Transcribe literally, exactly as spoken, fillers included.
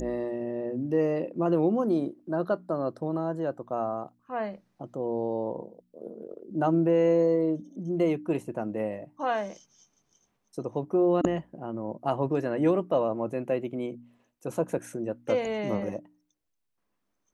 えー、で、まあでも主に長かったのは東南アジアとか、はい。あと、南米でゆっくりしてたんで、はい。ちょっと北欧はね、あの、あ、北欧じゃない、ヨーロッパはもう全体的にちょっとサクサク進んじゃったので、えー